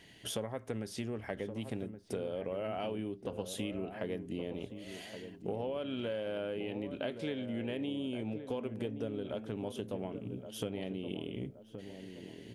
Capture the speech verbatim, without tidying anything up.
بصراحة التماثيل والحاجات دي كانت آه، رائعة قوي، والتفاصيل والحاجات دي يعني. وهو ال- آه، يعني الأكل اليوناني مقارب جدا للأكل المصري طبعا، خصوصا يعني